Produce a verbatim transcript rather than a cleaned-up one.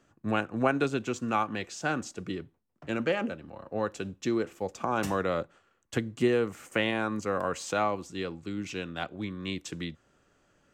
When when does it just not make sense to be in a band anymore, or to do it full time, or to to give fans or ourselves the illusion that we need to be